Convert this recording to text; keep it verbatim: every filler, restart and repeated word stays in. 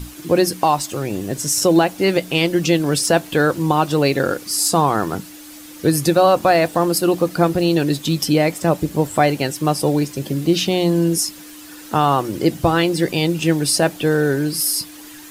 What is ostarine? It's a selective androgen receptor modulator, S A R M. It was developed by a pharmaceutical company known as G T X to help people fight against muscle wasting conditions. Um, it binds your androgen receptors.